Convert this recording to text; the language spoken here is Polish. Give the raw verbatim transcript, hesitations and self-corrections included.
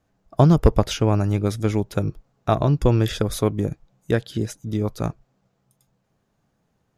Ona popatrzyła na niego z wyrzutem, a on pomyślał sobie, jaki jest idiota.